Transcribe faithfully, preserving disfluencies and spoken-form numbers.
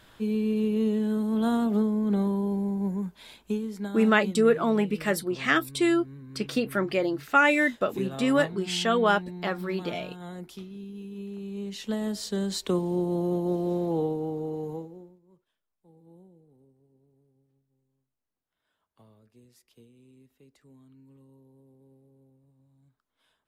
We might do it only because we have to, to keep from getting fired, but we do it. We show up every day.